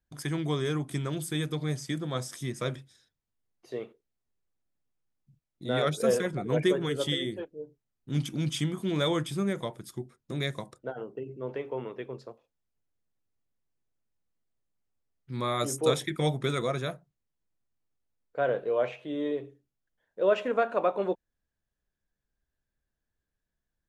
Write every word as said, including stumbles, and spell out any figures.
que seja um goleiro que não seja tão conhecido, mas que, sabe? Sim. E eu Não, acho que tá é, certo. eu Não acho tem que vai como a ser exatamente isso gente. aí. Um, ti- um time com o Léo Ortiz não ganha Copa, desculpa. Não ganha Copa. Não, não tem, não tem como, não tem condição. E, Mas tu acha pô, que ele coloca o Pedro agora já? cara, eu acho que. Eu acho que ele vai acabar convocando